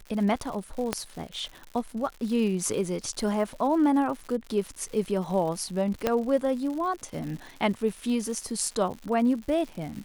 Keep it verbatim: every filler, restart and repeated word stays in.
In a matter of horseflesh, of what use is it to have all manner of good gifts if your horse won't go whither you want him, and refuses to stop when you bid him?